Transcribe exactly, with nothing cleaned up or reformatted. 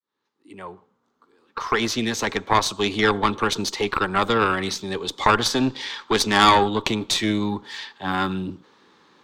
you know, craziness I could possibly hear one person's take or another, or anything that was partisan, was now looking to um,